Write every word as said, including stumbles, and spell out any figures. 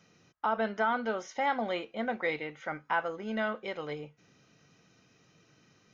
Abbandondo's family immigrated from Avellino, Italy.